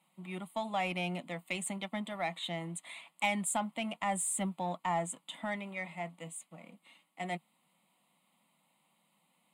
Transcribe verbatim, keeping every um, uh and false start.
beautiful lighting. They're facing different directions, and something as simple as turning your head this way and then